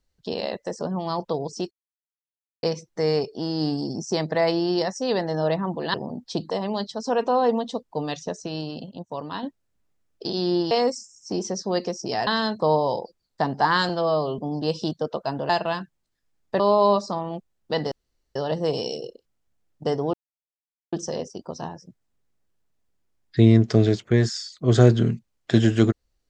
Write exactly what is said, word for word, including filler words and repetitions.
que este, eso es un autobusito, este, y siempre hay así vendedores ambulantes, con chistes, hay mucho, sobre todo hay mucho comercio así informal. Y es, sí se sube que sí, algo, cantando, algún viejito tocando la guitarra, pero son vendedores de, de dulces y cosas así. Sí, entonces pues, o sea, yo, yo, yo yo